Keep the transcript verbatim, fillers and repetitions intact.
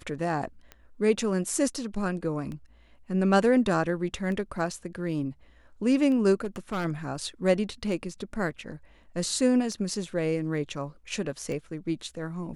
After that, Rachel insisted upon going, and the mother and daughter returned across the green, leaving Luke at the farmhouse ready to take his departure as soon as Missus Ray and Rachel should have safely reached their home.